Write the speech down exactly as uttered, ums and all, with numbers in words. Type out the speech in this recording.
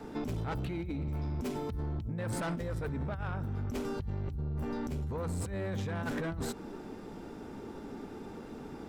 aqui nessa mesa de bar. Você já cansou